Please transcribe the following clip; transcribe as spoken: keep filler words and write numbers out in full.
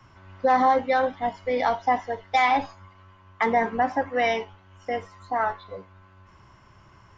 Graham Young has been obsessed with death and the macabre since childhood.